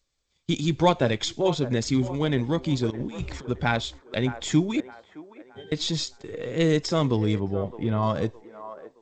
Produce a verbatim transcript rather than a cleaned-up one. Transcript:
He, he brought that explosiveness. He was winning Rookies of the Week for the past, I think, two weeks. It's just, it's unbelievable. You know, it,